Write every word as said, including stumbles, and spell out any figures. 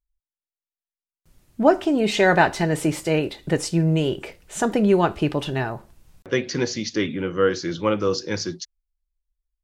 What can you share about Tennessee State that's unique, something you want people to know? I think Tennessee State University is one of those institutions